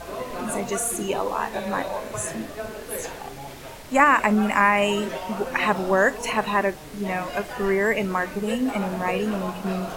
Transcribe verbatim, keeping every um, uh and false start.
because I just see a lot of my oldest. Yeah, I mean, I w- have worked, have had a, you know, a career in marketing and in writing and in communication.